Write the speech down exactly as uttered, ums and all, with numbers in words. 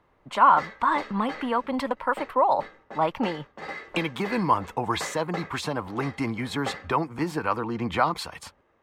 job, but might be open to the perfect role, like me. In a given month, over seventy percent of LinkedIn users don't visit other leading job sites.